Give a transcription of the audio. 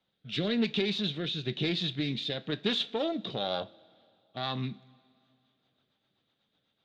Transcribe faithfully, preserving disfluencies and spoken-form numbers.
joining the cases versus the cases being separate, this phone call, um,